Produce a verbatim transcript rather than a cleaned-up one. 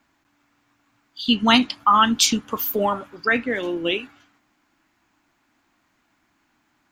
He went on to perform regularly.